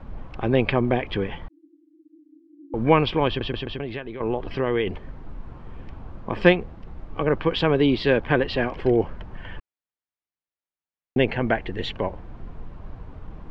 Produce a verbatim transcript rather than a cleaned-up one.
and then come back to it. One slice of haven't exactly got a lot to throw in. I think I'm going to put some of these uh, pellets out for and then come back to this spot.